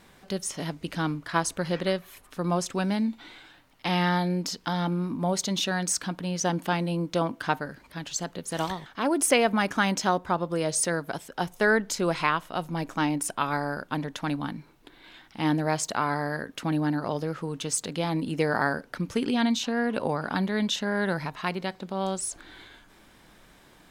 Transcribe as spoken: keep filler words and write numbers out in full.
have become cost prohibitive for most women, and um, most insurance companies I'm finding don't cover contraceptives at all. I would say of my clientele, probably I serve a, th- a third to a half of my clients are under twenty-one, and the rest are twenty-one or older who just, again, either are completely uninsured or underinsured or have high deductibles.